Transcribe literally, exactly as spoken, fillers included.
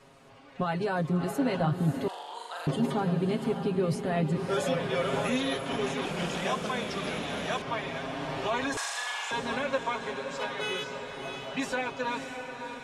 Vali yardımcısı Vedat Muhtar'ın sahibine tepki gösterdi. Özür diliyorum. Değil, özür diliyorum. Yapmayın çocuğum. Yapmayın ya. Aile s***lerine nerede park edin sen yapıyorsun? Bir saattir